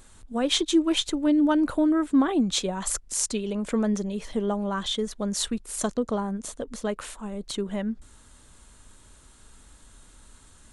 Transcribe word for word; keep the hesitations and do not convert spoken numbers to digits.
"Why should you wish to win one corner of mine?" she asked, stealing from underneath her long lashes one sweet, subtle glance that was like fire to him.